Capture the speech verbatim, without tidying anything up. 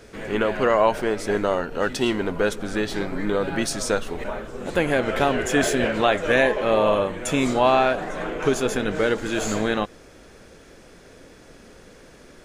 You know, put our offense and our, our team in the best position, you know, to be successful. I think having a competition like that, uh, team-wide, puts us in a better position to win on.